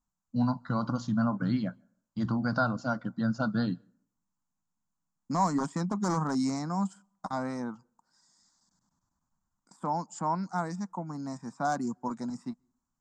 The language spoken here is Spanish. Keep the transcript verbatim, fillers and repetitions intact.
unos que otros sí me los veía. ¿Y tú qué tal? O sea, ¿qué piensas de ellos? No, yo siento que los rellenos, a ver, son, son a veces como innecesarios, porque ni siquiera